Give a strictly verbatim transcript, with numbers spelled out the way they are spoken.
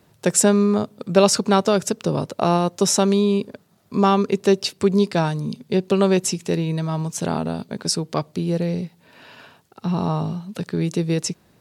tak jsem byla schopná to akceptovat. A to samé mám i teď v podnikání. Je plno věcí, které nemám moc ráda, jako jsou papíry a takové ty věci.